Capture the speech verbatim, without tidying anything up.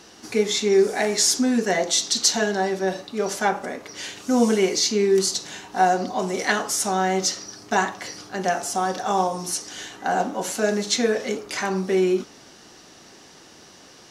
gives you a smooth edge to turn over your fabric. Normally it's used um, on the outside back and outside arms um, of furniture. It can be